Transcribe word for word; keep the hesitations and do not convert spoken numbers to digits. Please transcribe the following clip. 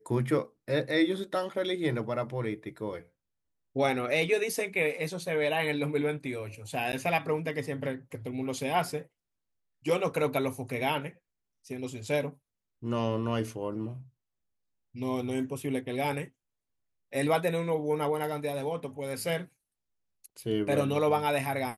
Escucho, e- ellos están religiendo para políticos, eh. Bueno, ellos dicen que eso se verá en el dos mil veintiocho. O sea, esa es la pregunta que siempre que todo el mundo se hace. Yo no creo que Carlos Foque gane, siendo sincero. No, no hay forma. No, no es imposible que él gane. Él va a tener uno- una buena cantidad de votos, puede ser, Sí, pero no lo van verdad. a dejar ganar.